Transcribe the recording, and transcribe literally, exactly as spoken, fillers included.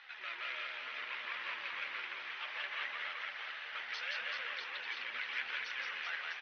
Saya adalah bagian dari